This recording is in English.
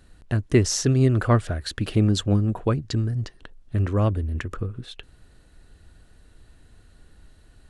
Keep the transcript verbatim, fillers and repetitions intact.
At this, Simeon Carfax became as one quite demented, and Robin interposed.